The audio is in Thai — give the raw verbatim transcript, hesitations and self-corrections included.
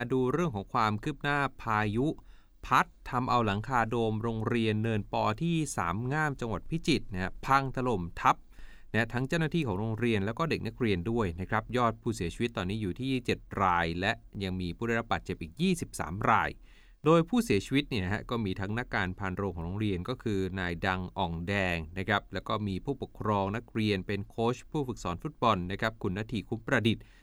ดูเรื่องของความคืบหน้าพายุพัดทำเอาหลังคาโดมโรงเรียนเนินปอที่สามง่ามจังหวัดพิจิตรนะพังถล่มทับนะทั้งเจ้าหน้าที่ของโรงเรียนแล้วก็เด็กนักเรียนด้วยนะครับยอดผู้เสียชีวิตตอนนี้อยู่ที่เจ็ดรายและยังมีผู้ได้รับบาดเจ็บอีกยี่สิบสามรายโดยผู้เสียชีวิตเนี่ยฮะก็มีทั้งนักการพานโรงของโรงเรียนก็คือนายดังอ่องแดงนะครับแล้วก็มีผู้ปกครองนักเรียนเป็นโค้ชผู้ฝึกสอนฟุตบอลนะครับคุณณทีคุ้มประดิษฐ์